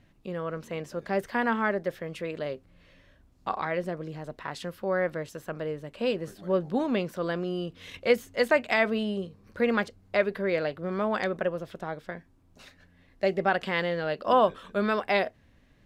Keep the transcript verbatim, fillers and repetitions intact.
You know what I'm saying? So it's kind of hard to differentiate, like, an artist that really has a passion for it versus somebody who's like, hey, this was booming, so let me... It's it's like every, pretty much every career. Like, remember when everybody was a photographer? Like, they bought a Canon, and they're like, oh, remember... Uh,